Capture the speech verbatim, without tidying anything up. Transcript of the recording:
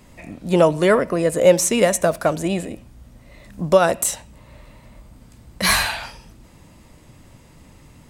You know, lyrically as an M C, that stuff comes easy. But